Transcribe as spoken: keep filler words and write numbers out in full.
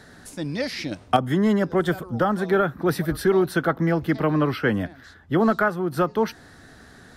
Обвинения против Данцигера классифицируются как мелкие правонарушения. Его наказывают за то, что